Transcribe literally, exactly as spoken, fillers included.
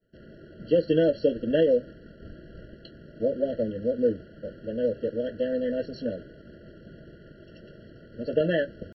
Just enough so that the nail won't lock on you and won't move. But the nail will fit right down in there nice and snug. Once I've done that,